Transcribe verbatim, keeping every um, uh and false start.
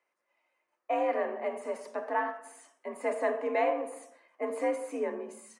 Eran en ses patratgs, en ses sentiments, en ses siemis.